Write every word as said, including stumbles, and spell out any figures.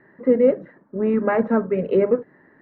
it, we might have been able